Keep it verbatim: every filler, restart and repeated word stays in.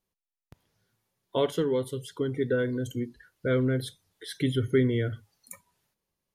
Archer was subsequently diagnosed with paranoid schizophrenia.